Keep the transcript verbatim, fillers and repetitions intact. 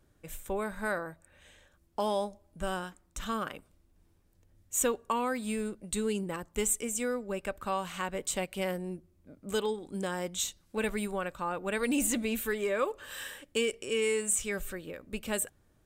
for her all the time. So are you doing that? This is your wake-up call, habit check-in, little nudge, whatever you want to call it, whatever it needs to be for you. It is here for you because